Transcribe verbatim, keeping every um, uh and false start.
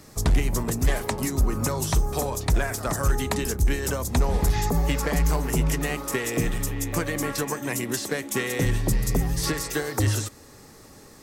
Gave him a nephew with no support. Last I heard he did a bit up north. He back home and he connected. Put him into work, now he respected. Sister disrespect.